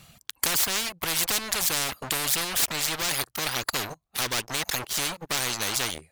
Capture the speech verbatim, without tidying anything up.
गासै ब्रैजिदाइन रोजा द'जौ स्निजिबा हेक्टर हाखौ आबादनि थांखियै बाहायनाय जायो।